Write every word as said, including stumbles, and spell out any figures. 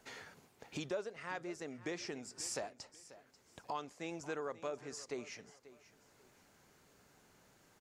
He doesn't have his ambitions set on things that are above his station.